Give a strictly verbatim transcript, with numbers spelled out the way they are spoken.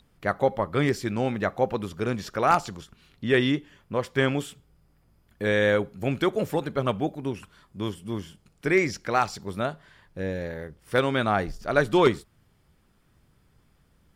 que a Copa ganha esse nome de a Copa dos Grandes Clássicos, e aí nós temos, é, vamos ter o confronto em Pernambuco dos, dos, dos três clássicos, né, é, fenomenais, aliás, dois.